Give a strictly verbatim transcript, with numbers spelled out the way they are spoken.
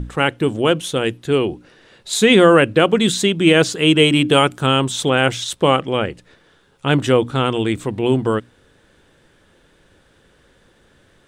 Attractive website, too. See her at W C B S eight eighty dot com slash spotlight. I'm Joe Connolly for Bloomberg.